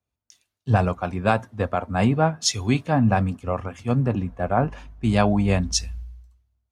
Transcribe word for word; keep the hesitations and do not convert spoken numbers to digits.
La localidad de Parnaíba se ubica en la microrregión del Litoral piauiense.